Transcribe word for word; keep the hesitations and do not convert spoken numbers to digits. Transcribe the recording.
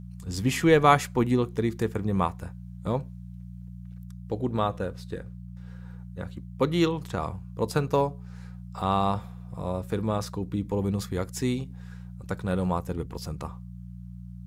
zvyšuje váš podíl, který v té firmě máte. Jo? Pokud máte prostě nějaký podíl, třeba procento, a firma skoupí polovinu svých akcí, tak najednou máte dvě procenta.